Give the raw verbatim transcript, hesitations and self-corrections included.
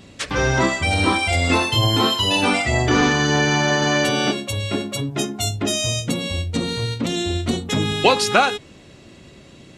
What's that?